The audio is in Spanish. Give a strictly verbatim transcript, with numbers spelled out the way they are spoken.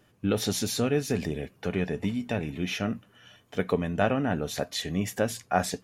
Los asesores del directorio de Digital Illusion recomendaron a los accionistas aceptar